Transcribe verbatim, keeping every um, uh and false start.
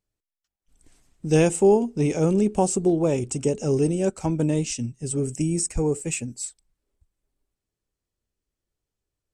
Therefore, the only possible way to get a linear combination is with these coefficients.